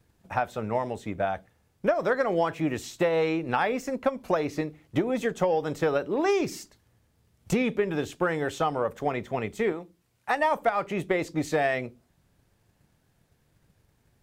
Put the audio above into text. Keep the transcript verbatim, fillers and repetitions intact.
have some normalcy back. No, they're going to want you to stay nice and complacent, do as you're told until at least deep into the spring or summer of twenty twenty-two. And now Fauci's basically saying,